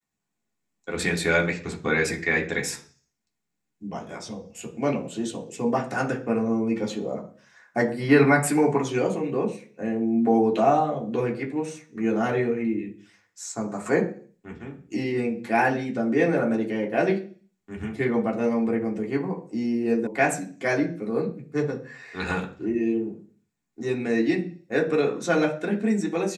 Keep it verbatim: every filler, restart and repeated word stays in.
Pero sí, en Ciudad de México se podría decir que hay tres. Vaya, son, son- bueno, sí, son, son bastantes para una única ciudad. Aquí el máximo por ciudad son dos. En Bogotá, dos equipos, Millonarios y Santa Fe. Ujú, Y en Cali también, el América de Cali, ujú. que comparte nombre con tu equipo. Y el de Casi, Cali, perdón. Ajá. Y, y en Medellín. Eh, pero, o sea, las tres principales